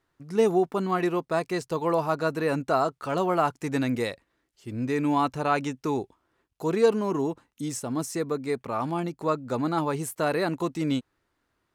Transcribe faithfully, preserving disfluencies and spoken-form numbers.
ಮೊದ್ಲೇ ಓಪನ್ ಮಾಡಿರೋ ಪ್ಯಾಕೇಜ್ ತಗೊಳೋ ಹಾಗಾದ್ರೆ ಅಂತ ಕಳವಳ ಆಗ್ತಿದೆ ನಂಗೆ. ಹಿಂದೆನೂ ಆ ಥರ ಆಗಿತ್ತು. ಕೊರಿಯರ್ನೋರು ಈ ಸಮಸ್ಯೆ ಬಗ್ಗೆ ಪ್ರಾಮಾಣಿಕ್ವಾಗ್ ಗಮನ ವಹಿಸ್ತಾರೆ ಅನ್ಕೋತೀನಿ.